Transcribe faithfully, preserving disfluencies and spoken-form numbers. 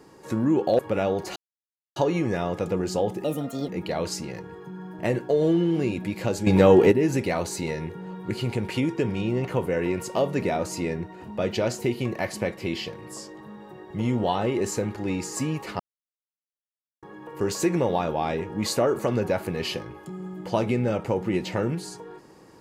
through all, but I will tell you now that the result is indeed a Gaussian. And only because we know it is a Gaussian, we can compute the mean and covariance of the Gaussian by just taking expectations. Mu y is simply c times. For sigma yy, we start from the definition, plug in the appropriate terms,